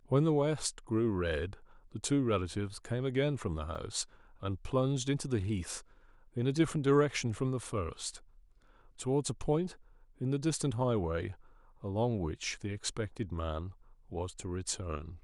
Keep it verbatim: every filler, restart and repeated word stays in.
When the west grew red, the two relatives came again from the house and plunged into the heath in a different direction from the first, towards a point in the distant highway along which the expected man was to return.